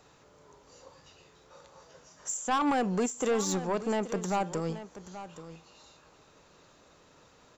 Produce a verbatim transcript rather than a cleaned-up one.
самое быстрое животное под водой